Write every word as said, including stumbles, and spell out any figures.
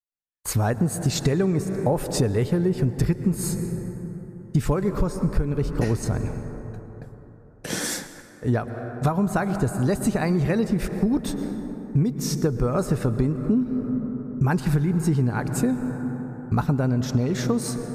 Zweitens, die Stellung ist oft sehr lächerlich und drittens, die Folgekosten können recht groß sein. Ja, warum sage ich das? Das lässt sich eigentlich relativ gut mit der Börse verbinden. Manche verlieben sich in eine Aktie, machen dann einen Schnellschuss